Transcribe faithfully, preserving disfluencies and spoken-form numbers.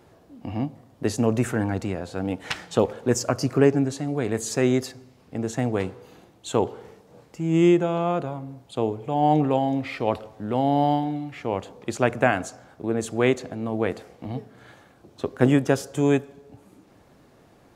Mm-hmm. There's no different ideas. I mean, so let's articulate in the same way. Let's say it in the same way. So, di da dum. So long, long, short, long, short. It's like dance when it's weight and no weight. Mm-hmm. So can you just do it?